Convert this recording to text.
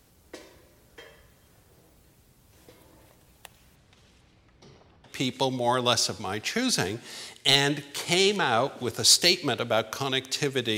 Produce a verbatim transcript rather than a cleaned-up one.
people more or less of my choosing, and came out with a statement about connectivity